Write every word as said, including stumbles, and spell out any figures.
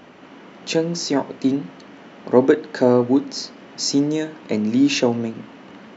Chng Seok Tin Robet Carr Woods Senior and Lee Shao Meng